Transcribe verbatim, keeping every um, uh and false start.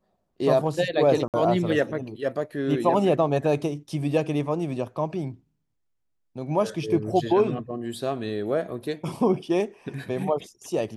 Et San après, Francisco, la ouais, ça va, ah, Californie, ça moi, il va n'y a pas, que- s'éteindre. y a pas que. y a Californie, pas- attends, mais attends, qui qui veut dire Californie veut dire camping. Donc moi, ce que je te euh, J'ai jamais propose, entendu ça, mais ouais, ok. ok, mais moi, si, avec